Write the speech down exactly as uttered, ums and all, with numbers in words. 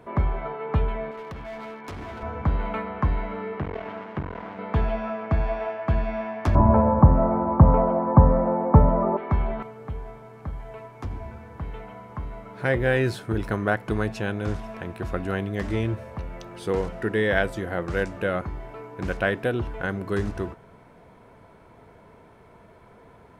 Hi guys, welcome back to my channel. Thank you for joining again. So today, as you have read uh, in the title, I'm going to